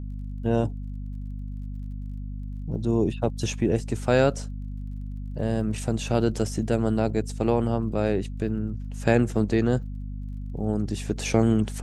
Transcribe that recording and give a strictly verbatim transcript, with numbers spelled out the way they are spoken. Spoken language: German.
Ja. Also, ich habe das Spiel echt gefeiert. Ähm, ich fand's schade, dass die Denver Nuggets verloren haben, weil ich bin Fan von denen und ich würde schon